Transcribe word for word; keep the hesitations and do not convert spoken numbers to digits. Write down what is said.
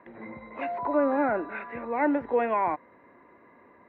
What's going on? The alarm is going off.